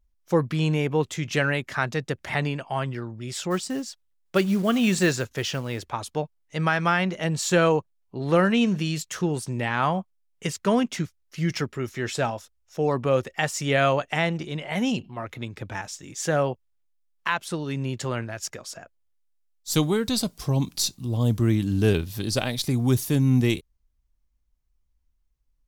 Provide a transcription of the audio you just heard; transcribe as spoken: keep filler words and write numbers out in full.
for being able to generate content depending on your resources, but you want to use it as efficiently as possible in my mind. And so learning these tools now is going to future-proof yourself for both S E O and in any marketing capacity. So absolutely need to learn that skill set. So where does a prompt library live? Is it actually within the